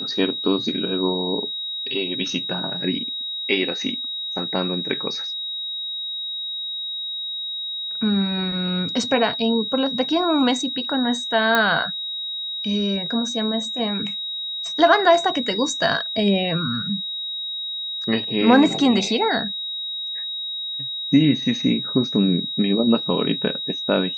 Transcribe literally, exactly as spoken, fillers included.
conciertos y luego eh, visitar y, e ir así, saltando entre cosas. Mm, espera, en, por la- de aquí en un mes y pico no está, eh, ¿cómo se llama este? La banda esta que te gusta, eh, Måneskin de Eh, gira. sí, sí, sí, justo mi, mi banda favorita está de